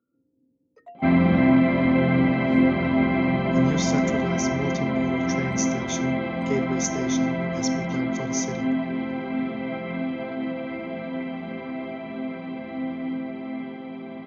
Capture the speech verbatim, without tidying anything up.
A new centralized multimodal train station, Gateway Station, has been planned for the city.